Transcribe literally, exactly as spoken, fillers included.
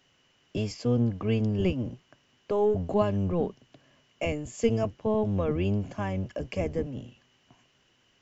Yishun Green LINK, Toh Guan Road and Singapore Maritime Academy.